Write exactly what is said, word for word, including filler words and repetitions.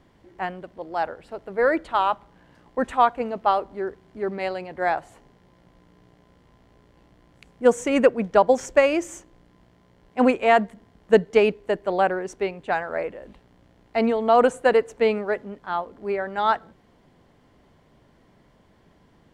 end of the letter. So at the very top, we're talking about your, your mailing address. You'll see that we double space, and we add the date that the letter is being generated. And you'll notice that it's being written out. We are not